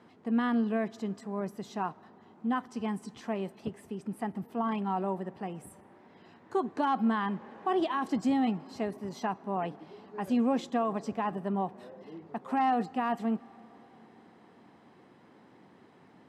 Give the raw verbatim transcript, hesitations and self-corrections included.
The man lurched in towards the shop, knocked against a tray of pig's feet and sent them flying all over the place. "Good God, man, what are you after doing?" shouted the shop boy as he rushed over to gather them up. A crowd gathering